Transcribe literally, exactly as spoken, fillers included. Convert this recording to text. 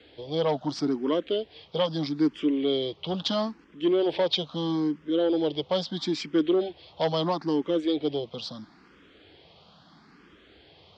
Nu erau curse regulate, erau din județul Tulcea. Ghinionul face că era un număr de paisprezece și pe drum au mai luat la ocazie încă două persoane.